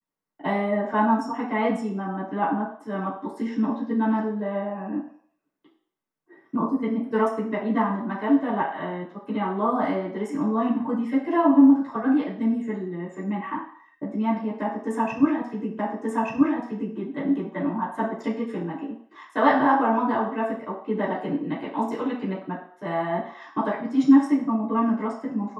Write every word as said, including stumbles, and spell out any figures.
آآ فأنا أنصحِك عادي ما ما ت لأ ما ت ما تبُصّيش لنقطة إن أنا ال نقطة إنِّك دراستِك بعيدة عن المجال ده لأ، توكّلي على الله، آآ ادرسي أونلاين وخُدي فكرة ولمّا تتخرّجي قدّمي في ال في المنحة، قدّميها اللي هي بتاعة التسع شهور هتفيدِك بتاعة التسع شهور هتفيدِك جدًا، جدًا وهتثبِّت رجلِك في المجال، سواء بقى برمجة أو graphic أو كده، لكن لكن قصدي أقول لِك إنِّك ما ت ما تحبطيش نَفْسِك بموضوع إن دراستِك منف